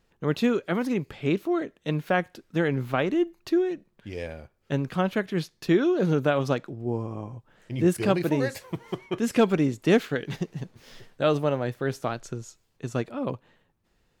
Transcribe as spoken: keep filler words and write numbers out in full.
Number two, everyone's getting paid for it. In fact, they're invited to it. Yeah. And contractors too. And so that was like, whoa. This company's this company's different. That was one of my first thoughts is is like, oh,